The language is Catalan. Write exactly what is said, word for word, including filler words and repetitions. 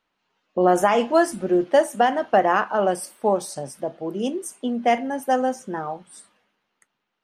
Les aigües brutes van a parar a les fosses de purins internes de les naus.